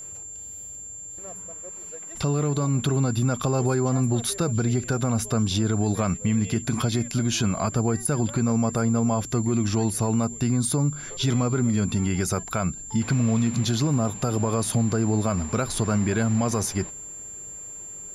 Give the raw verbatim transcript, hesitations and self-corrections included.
Талғар ауданының тұрғыны Дина Қалабаеваның бұл тұста бір гектардан астам жері болған. Мемлекеттің қажеттілігі үшін атап айтсақ Үлкен Алматы айналма автокөлік жолы салынады деген соң жиырма бір миллион теңгеге сатқан. екі мың он екінші жылы нарықтағы баға сондай болған, бірақ содан бері мазасы кетті.